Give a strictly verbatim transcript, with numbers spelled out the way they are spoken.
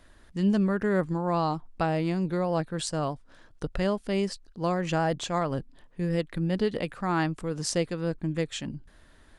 Then the murder of Marat by a young girl like herself, the pale-faced, large-eyed Charlotte, who had committed a crime for the sake of a conviction.